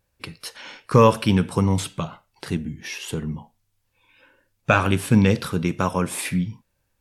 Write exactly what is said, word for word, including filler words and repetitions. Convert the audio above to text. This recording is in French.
corps qui ne prononce pas, trébuche seulement. Par les fenêtres des paroles fuient,